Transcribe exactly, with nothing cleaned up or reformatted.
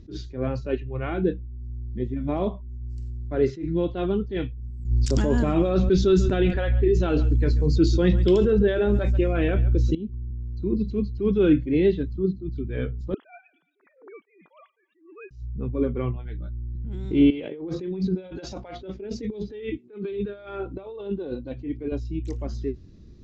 que é lá na cidade de Morada, medieval, parecia que voltava no tempo. Só ah. faltava as pessoas estarem caracterizadas, porque as construções todas eram daquela época, assim, tudo, tudo, tudo, a igreja, tudo, tudo, tudo. Era... Não vou lembrar o nome agora. Hum. E aí eu gostei muito da, dessa parte da França e gostei também da, da Holanda, daquele pedacinho que eu passei.